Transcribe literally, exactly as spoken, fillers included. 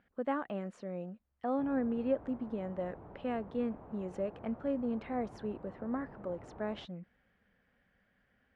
Without answering, Eleanor immediately began the Peer Gynt music and played the entire suite with remarkable expression.